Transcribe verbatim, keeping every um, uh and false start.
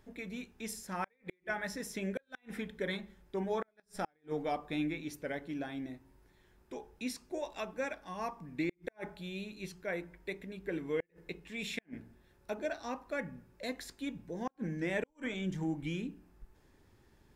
कि जी इस सारे डेटा में से सिंगल लाइन फिट करें तो मोर सारे लोग आप कहेंगे इस तरह की लाइन है। तो इसको अगर आप डेटा की, इसका एक टेक्निकल वर्ड एट्रिशन, अगर आपका एक्स की बहुत नैरो रेंज होगी